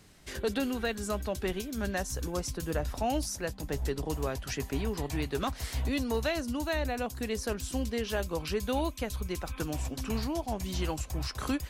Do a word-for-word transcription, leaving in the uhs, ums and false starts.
De nouvelles intempéries menacent l'ouest de la France. La tempête Pedro doit toucher le pays aujourd'hui et demain. Une mauvaise nouvelle alors que les sols sont déjà gorgés d'eau. Quatre départements sont toujours en vigilance rouge crue.